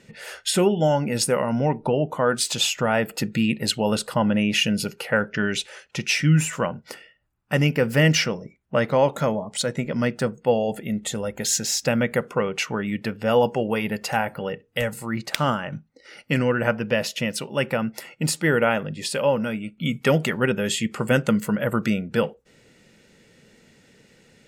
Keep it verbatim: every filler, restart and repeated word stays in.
So long as there are more goal cards to strive to beat as well as combinations of characters to choose from, I think eventually, like all co-ops, I think it might devolve into like a systemic approach where you develop a way to tackle it every time in order to have the best chance. So like um, in Spirit Island, you say, oh, no, you, you don't get rid of those. You prevent them from ever being built.